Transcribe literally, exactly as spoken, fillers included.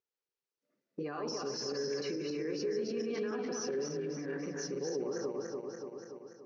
He also served two years as a Union officer in the American Civil War.